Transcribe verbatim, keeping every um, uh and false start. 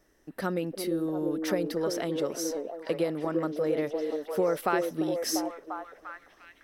coming to train to Los Angeles again one month later for five weeks.